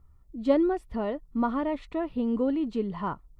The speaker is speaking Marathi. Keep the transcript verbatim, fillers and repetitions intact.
जन्मस्थळ महाराष्ट्र हिंगोली जिल्हा